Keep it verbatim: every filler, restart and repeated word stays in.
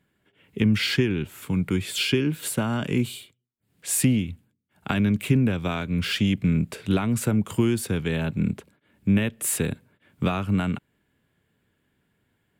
im Schilf, und durchs Schilf sah ich sie, einen Kinderwagen schiebend, langsam größer werdend. Netze waren an